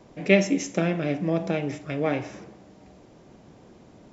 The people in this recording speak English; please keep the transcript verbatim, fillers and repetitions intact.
I guess it's time I have more time with my wife.